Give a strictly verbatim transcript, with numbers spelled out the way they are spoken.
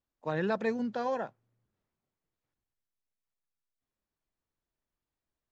¿Cuál es la pregunta ahora?